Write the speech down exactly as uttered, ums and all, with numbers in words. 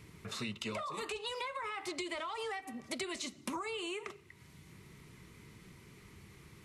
Plead guilty. No, look, you never have to do that. All you have to do is just breathe.